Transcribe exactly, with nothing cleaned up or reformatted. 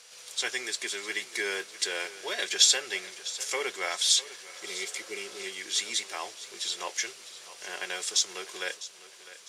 So I think this gives a really good uh, way of just sending photographs. You know, if you want to use EasyPal, which is an option. Uh, I know for some local